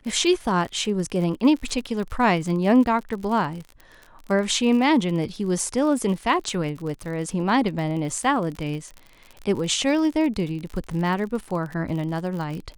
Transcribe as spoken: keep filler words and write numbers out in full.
If she thought she was getting any particular prize in young Doctor Blythe, or if she imagined that he was still as infatuated with her as he might have been in his salad days, it was surely their duty to put the matter before her in another light.